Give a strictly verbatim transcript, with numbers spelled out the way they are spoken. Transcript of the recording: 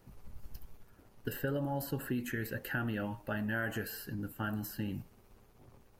The film also features a cameo by Nargis in the final scene.